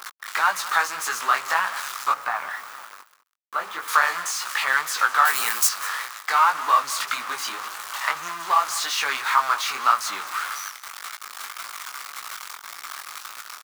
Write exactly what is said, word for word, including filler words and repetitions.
God's presence is like that, but better. Like your friends, parents, or guardians, God loves to be with you, and He loves to show you how much He loves you.